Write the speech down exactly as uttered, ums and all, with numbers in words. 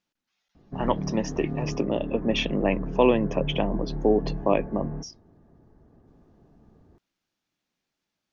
An optimistic estimate of mission length following touchdown was four to five months.